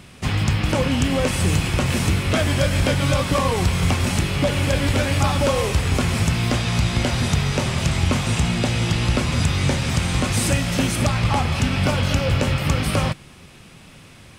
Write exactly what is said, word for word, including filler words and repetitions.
For the U S C. Baby, baby, baby, loco. Baby, baby, baby, mambo. Safety spot, up, you got your